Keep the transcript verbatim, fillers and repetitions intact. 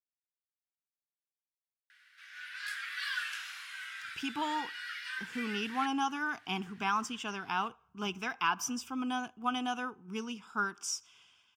People who need one another and who balance each other out, like their absence from another, one another really hurts